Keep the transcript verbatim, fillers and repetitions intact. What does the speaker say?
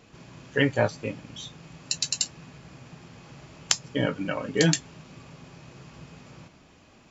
Dreamcast games. I have no idea.